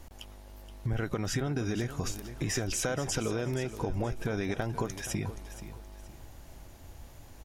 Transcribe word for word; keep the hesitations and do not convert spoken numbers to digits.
Me reconocieron desde lejos, y se alzaron saludándome con muestra de gran cortesía.